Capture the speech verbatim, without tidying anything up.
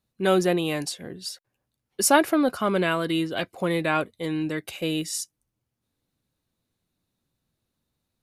knows any answers. Aside from the commonalities I pointed out in their case,